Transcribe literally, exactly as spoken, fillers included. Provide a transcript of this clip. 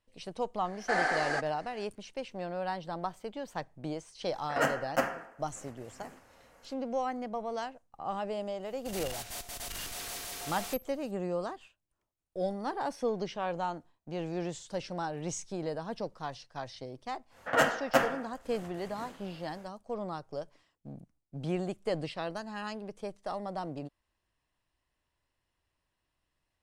İşte toplam lisedekilerle beraber yetmiş beş milyon öğrenciden bahsediyorsak biz, şey aileden bahsediyorsak. Şimdi bu anne babalar A V M'lere gidiyorlar. Marketlere giriyorlar. Onlar asıl dışarıdan bir virüs taşıma riskiyle daha çok karşı karşıyayken biz çocukların daha tedbirli, daha hijyen, daha korunaklı, birlikte dışarıdan herhangi bir tehdit almadan birlikte